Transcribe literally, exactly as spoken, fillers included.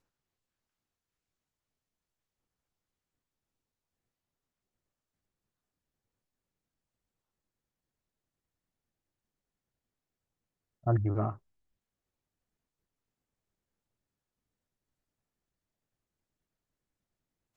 انهي بقى؟